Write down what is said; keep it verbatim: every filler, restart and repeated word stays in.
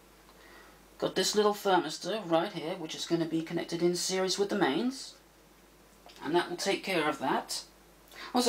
Got this little thermistor right here, which is going to be connected in series with the mains, and that will take care of that. Also,